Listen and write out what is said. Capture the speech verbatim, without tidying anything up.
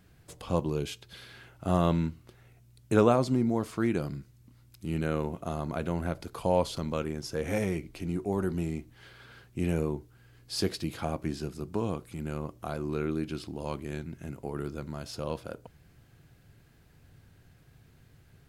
published, um, it allows me more freedom. You know, um, I don't have to call somebody and say, hey, can you order me, you know, sixty copies of the book? You know, I literally just log in and order them myself at